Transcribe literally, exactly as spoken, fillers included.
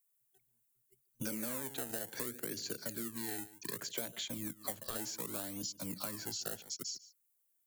The merit of their paper is to alleviate the extraction of isolines and isosurfaces.